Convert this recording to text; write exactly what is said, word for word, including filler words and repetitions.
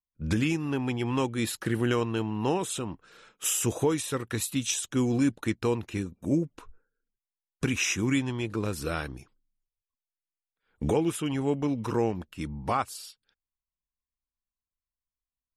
длинным и немного искривленным носом, с сухой саркастической улыбкой тонких губ, прищуренными глазами. Голос у него был громкий, бас.